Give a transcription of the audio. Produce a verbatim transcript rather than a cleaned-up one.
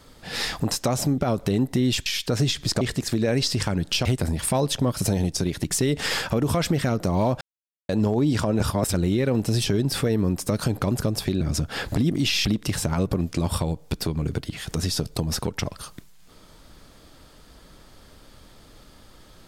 Und dass man authentisch ist, das ist etwas Wichtiges, weil er ist sich auch nicht schade. Das habe ich falsch gemacht, das habe ich nicht so richtig gesehen. Aber du kannst mich auch da neu, ich kann es lernen und das ist schön von ihm und da können ganz, ganz viel. Also bleib, ich, bleib dich selber und lache auch ab und zu mal über dich. Das ist so Thomas Gottschalk.